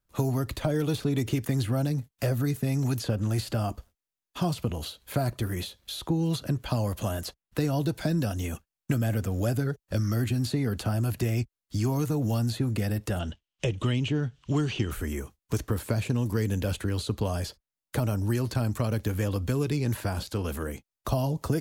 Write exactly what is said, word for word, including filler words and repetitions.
who work tirelessly to keep things running, everything would suddenly stop. Hospitals, factories, schools, and power plants, they all depend on you. No matter the weather, emergency, or time of day, you're the ones who get it done. At Grainger, we're here for you with professional-grade industrial supplies. Count on real-time product availability and fast delivery. Call, click,